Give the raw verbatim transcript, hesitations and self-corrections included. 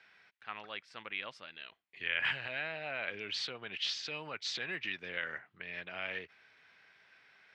Kind of like somebody else I know. Yeah, there's so much, so much synergy there, man. I